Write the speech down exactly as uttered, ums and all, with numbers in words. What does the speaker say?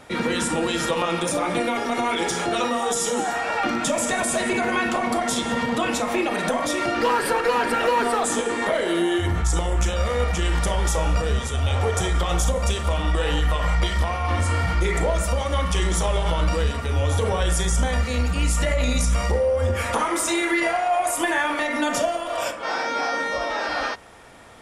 Praise for wisdom, understanding, and knowledge, and mercy. Just can't say you got a man come touchy. Don't you feel nobody touchy? Goza, goza, goza. Hey, smoke your herb, give tongue some praise, and make we think constructive and brave. Because it was born on King Solomon grave. He was the wisest man in his days. Boy, I'm serious, man, I make no joke.